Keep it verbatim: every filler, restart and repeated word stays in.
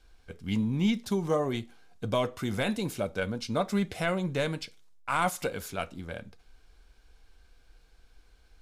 But we need to worry about preventing flood damage, not repairing damage after a flood event.